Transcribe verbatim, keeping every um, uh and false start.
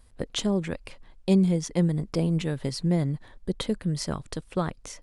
But Cheldric, in his imminent danger of his men, betook himself to flight.